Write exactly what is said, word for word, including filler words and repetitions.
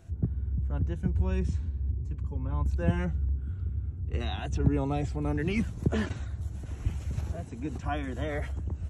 front diff in place, typical mounts there. Yeah, that's a real nice one underneath. That's a good tire there.